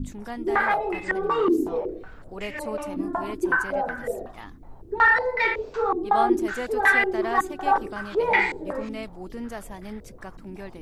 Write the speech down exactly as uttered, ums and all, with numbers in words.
중간다리 역할을 함으로써 올해 초 재무부의 제재를 받았습니다. 이번 제재 조치에 따라 세계 기관이 내는 미국 내 모든 자산은 즉각 동결됩니다.